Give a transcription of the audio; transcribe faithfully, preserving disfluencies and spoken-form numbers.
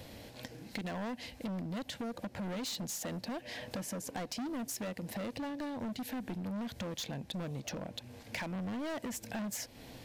Genauer im Network Operations Center, das das I T-Netzwerk im Feldlager und die Verbindung nach Deutschland monitort. Kammermeier ist als